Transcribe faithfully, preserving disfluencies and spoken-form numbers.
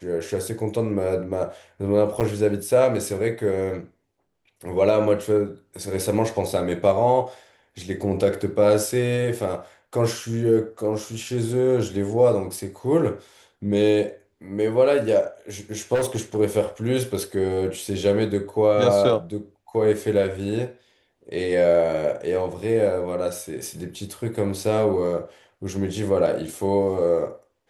je, je suis assez content de ma, de ma, de mon approche vis-à-vis de ça, mais c'est vrai que, voilà, moi, tu vois, c'est- récemment, je pensais à mes parents, je les contacte pas assez. Enfin, quand je suis, euh, quand je suis chez eux, je les vois, donc c'est cool. Mais, mais voilà, il y a, je, je pense que je pourrais faire plus parce que tu sais jamais de Bien quoi, sûr. de quoi est fait la vie. Et, euh, et en vrai, euh, voilà, c'est, c'est des petits trucs comme ça où, euh, où je me dis, voilà, il faut. euh,